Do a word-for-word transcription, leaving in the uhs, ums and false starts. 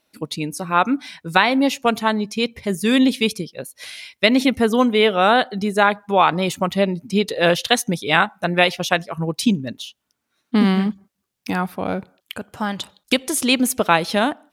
Routinen zu haben, weil mir Spontanität persönlich wichtig ist. Wenn ich eine Person wäre, die sagt, boah, nee, Spontanität äh, stresst mich eher, dann wäre ich wahrscheinlich auch ein Routinenmensch. Mhm. Ja, voll. Good point. Gibt es Lebensbereiche,